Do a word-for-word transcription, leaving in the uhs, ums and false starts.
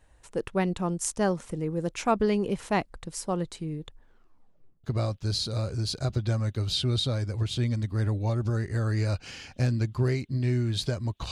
that went on stealthily with a troubling effect of solitude. About this uh, this epidemic of suicide that we're seeing in the greater Waterbury area, and the great news that